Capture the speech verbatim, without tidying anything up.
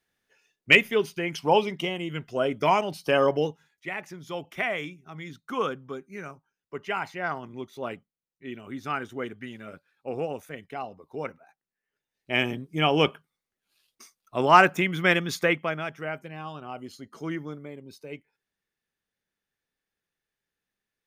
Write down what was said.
Mayfield stinks. Rosen can't even play. Donald's terrible. Jackson's okay. I mean, he's good, but, you know, but Josh Allen looks like, you know, he's on his way to being a, a Hall of Fame caliber quarterback. And, you know, look, a lot of teams made a mistake by not drafting Allen. Obviously, Cleveland made a mistake.